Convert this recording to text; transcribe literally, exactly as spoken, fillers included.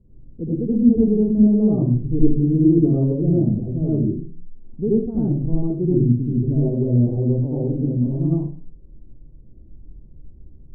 It didn't take us very long to put me in the wheelbarrow again, I tell you. This time Paula didn't seem to care whether I was all in or not.